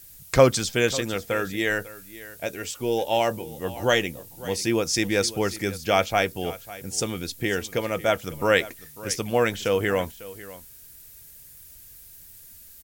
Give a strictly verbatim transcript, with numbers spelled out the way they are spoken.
coaches finishing coaches their third finishing year, third year at their school are, but we're grading them. We'll see what C B S Sports gives Josh Heupel and some of his peers coming up after the break. It's the morning show here on